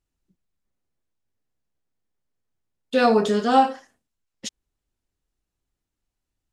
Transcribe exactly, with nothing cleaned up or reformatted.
对，我觉得。